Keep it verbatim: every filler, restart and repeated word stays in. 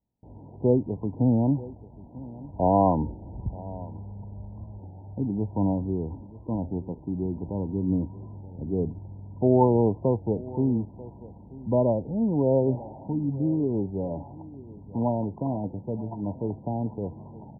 straight if we can. Um, maybe this one right here. This one right here, if that's too big, but that'll give me a good four or so foot crease. But uh, anyway, what you do is, uh, from what I understand, like I said, this is my first time, so